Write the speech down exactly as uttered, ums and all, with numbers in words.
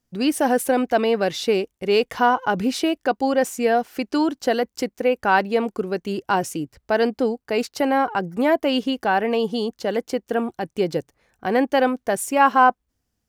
द्विसहस्रं तमे वर्षे रेखा अभिषेक् कपूरस्य फ़ितूर् चलच्चित्रे कार्यं कुर्वती आसीत्, परन्तु कैश्चन अज्ञातैः कारणैः चलच्चित्रम् अत्यजत्, अनन्तरं तस्याः